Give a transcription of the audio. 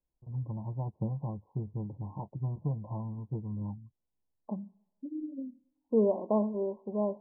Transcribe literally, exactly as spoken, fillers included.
我们可能还是要减少刺激比较好，毕竟健康最重要嘛。嗯，是啊，但是实在